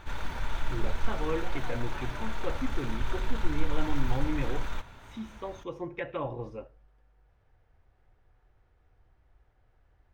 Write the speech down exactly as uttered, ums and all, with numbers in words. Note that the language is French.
La parole est à Monsieur François Pupponi, pour soutenir l'amendement numéro six cent soixante-quatorze.